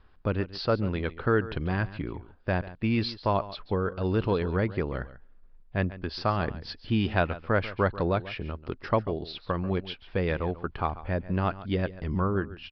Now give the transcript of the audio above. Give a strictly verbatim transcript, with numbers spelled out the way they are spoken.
But it suddenly occurred to Matthew that these thoughts were a little irregular, and besides, he had a fresh recollection of the troubles from which Fayette Overtop had not yet emerged.